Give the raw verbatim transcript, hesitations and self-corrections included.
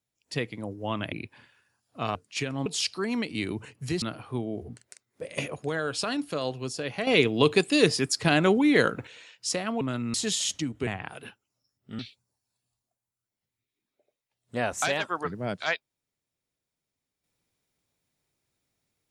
taking a one eighty. Uh, gentleman would scream at you. This who, where Seinfeld would say, "Hey, look at this. It's kind of weird." Sam Woodman, this is stupid. Ad. Mm. Yeah, Sam. I never. Re- I,